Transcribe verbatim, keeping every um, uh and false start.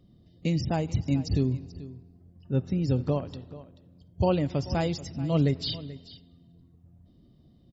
insight into the things of God. Paul emphasized knowledge.